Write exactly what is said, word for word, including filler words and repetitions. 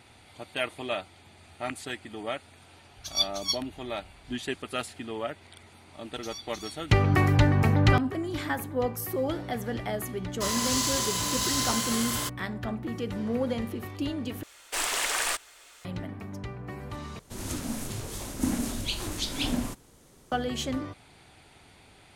हत्यारखोला पाँच सय किलोवाट, बमखोला दुई सय पचास किलोवाट अन्तर्गत पर्दछ। Company has worked sole as well as with joint venture with different companies and completed more than fifteen different installation